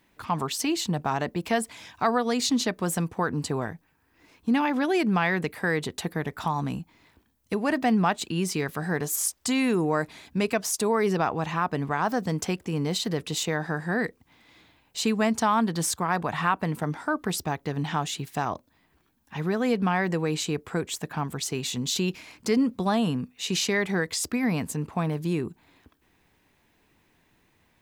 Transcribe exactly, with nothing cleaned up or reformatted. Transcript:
conversation about it because our relationship was important to her. You know, I really admired the courage it took her to call me. It would have been much easier for her to stew or make up stories about what happened rather than take the initiative to share her hurt. She went on to describe what happened from her perspective and how she felt. I really admired the way she approached the conversation. She didn't blame. She shared her experience and point of view.